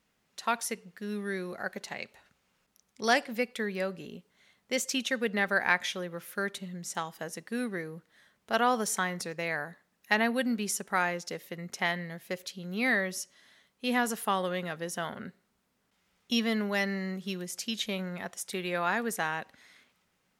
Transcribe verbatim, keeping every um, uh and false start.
toxic guru archetype. Like Victor Yogi, this teacher would never actually refer to himself as a guru, but all the signs are there, and I wouldn't be surprised if in ten or fifteen years he has a following of his own. Even when he was teaching at the studio I was at,